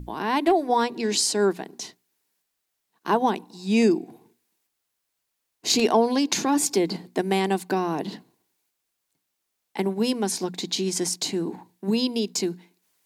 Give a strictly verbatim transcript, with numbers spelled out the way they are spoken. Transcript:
Well, I don't want your servant. I want you. She only trusted the man of God. And we must look to Jesus too. We need to